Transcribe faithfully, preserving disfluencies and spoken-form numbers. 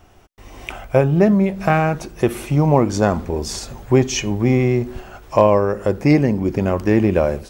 Uh, let me add a few more examples which we are uh, dealing with in our daily lives.